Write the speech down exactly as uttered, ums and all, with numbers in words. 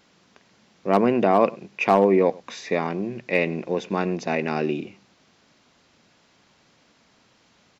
Raman Daud, Chao Yoke San and Osman Zailani